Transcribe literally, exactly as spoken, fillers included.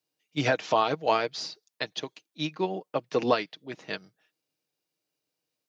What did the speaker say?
He had five wives and took Eagle of Delight with him.